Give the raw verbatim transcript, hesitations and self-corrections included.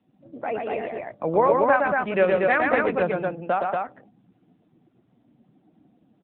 Right, right here. A world without mosquitoes sounds like it doesn't suck.